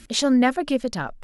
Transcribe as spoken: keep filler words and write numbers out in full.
she'll never give it up.